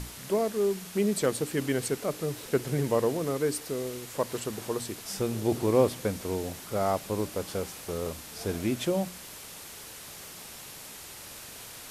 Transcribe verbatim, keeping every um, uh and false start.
Doar inițial să fie bine setată pentru limba română, în rest foarte ușor de folosit. Sunt bucuros pentru că a apărut acest serviciu.